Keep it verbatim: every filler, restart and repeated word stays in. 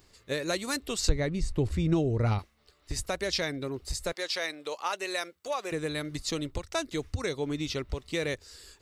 Eh, la Juventus che hai visto finora ti sta piacendo, non ti sta piacendo? Ha delle, può avere delle ambizioni importanti, oppure, come dice il portiere